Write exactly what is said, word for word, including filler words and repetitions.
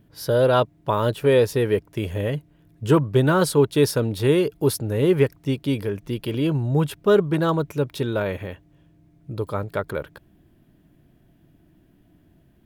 Sir, आप पाँचवें ऐसे व्यक्ति हैं जो बिना सोचे समझे उस नए व्यक्ति की गलती के लिए मुझ पर बिना मतलब चिल्लाए हैं। दुकान का क्लर्क